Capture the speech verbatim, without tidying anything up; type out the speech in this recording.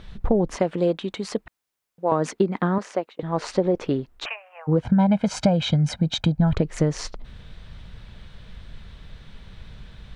Reports have led you to suppose there was in our section hostility to you with manifestations which did not exist.